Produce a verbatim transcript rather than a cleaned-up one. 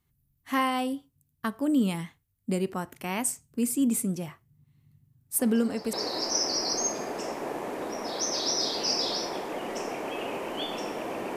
Hai, aku Nia dari podcast Puisi di Senja. Sebelum episode